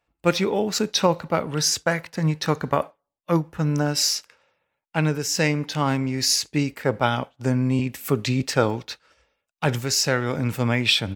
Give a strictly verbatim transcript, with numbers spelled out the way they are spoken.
but you also talk about respect and you talk about openness. And at the same time, you speak about the need for detailed adversarial information.